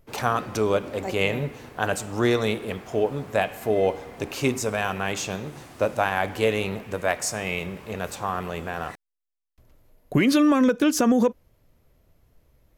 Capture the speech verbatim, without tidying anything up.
can't do it again. again. And it's really important that for the kids of our nation that they are getting the vaccine in a timely manner. Queensland மாநிலத்தில் சமூக